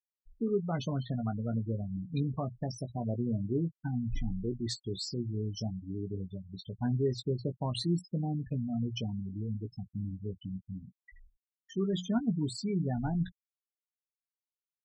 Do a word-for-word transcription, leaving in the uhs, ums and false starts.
درود بر شما شنوندگان گرامی. این پادکست خبری امروز پنجشنبه بیست و سوم ژانویه دو هزار و بیست و پنج اسپیس فارسی است که من پیمان جمالی اون رو تقدیم می‌کنم. شورشیان حوثی یمن